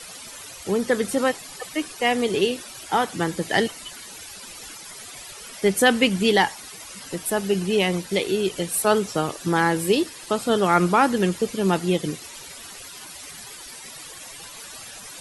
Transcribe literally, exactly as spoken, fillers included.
وانت بتسيبها تتسبك تعمل ايه؟ اه ما انت تقلب. تتسبك دي لا، تتسبك دي يعني تلاقي الصلصة مع الزيت فصلوا عن بعض من كتر ما بيغلي.